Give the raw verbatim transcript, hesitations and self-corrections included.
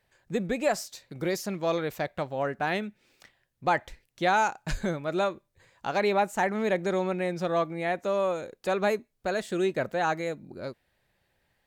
The biggest Grayson Waller effect of all time. But क्या मतलब अगर ये बात साइड में भी रख दे रोमन रेंस और रॉक नहीं आए तो चल भाई पहले शुरू ही करते हैं आगे.